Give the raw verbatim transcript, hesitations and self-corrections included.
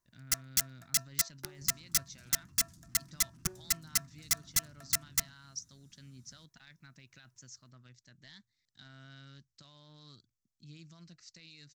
a dwadzieścia dwa jest w jego ciele i to ona w jego ciele rozmawia z tą uczennicą, tak, na tej klatce schodowej wtedy, to jej wątek w tej,